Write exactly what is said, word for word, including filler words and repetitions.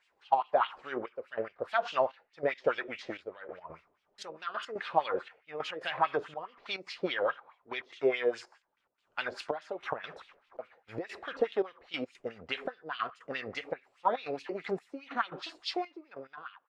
talk that through with the framing professional to make sure that you choose the right one. So matching colors, illustrates I have this one piece here, which is an espresso print. This particular piece in different mattes and in different frames, and you can see how just changing the matte